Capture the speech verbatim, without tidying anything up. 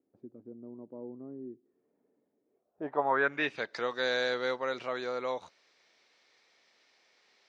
situación de uno para uno y... Y como bien dices, creo que veo por el rabillo del ojo